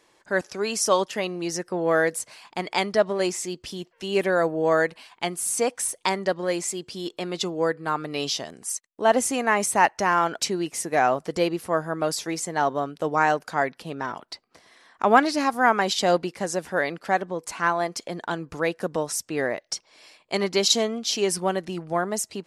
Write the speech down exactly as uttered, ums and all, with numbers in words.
her three Soul Train Music Awards, an N double A C P Theater Award, and six N double A C P Image Award nominations. Ledisi and I sat down two weeks ago, the day before her most recent album, The Wild Card, came out. I wanted to have her on my show because of her incredible talent and unbreakable spirit. In addition, she is one of the warmest people